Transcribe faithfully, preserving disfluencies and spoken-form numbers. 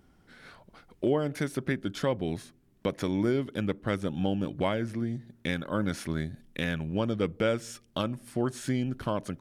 or anticipate the troubles, but to live in the present moment wisely and earnestly. And one of the best unforeseen consequences